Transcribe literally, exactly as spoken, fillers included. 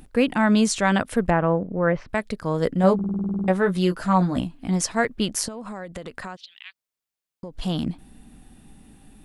Great armies drawn up for battle were a spectacle that no one ever viewed calmly, and his heart beat so hard that it caused him actual pain.